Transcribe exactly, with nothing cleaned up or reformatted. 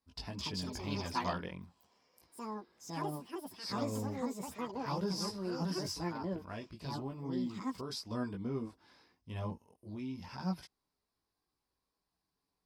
Tension, Tension and pain is starting. So, so how does, how does, how does this happen? How does, how does this happen, right? Because you know, when we, we first learn to move, you know, we have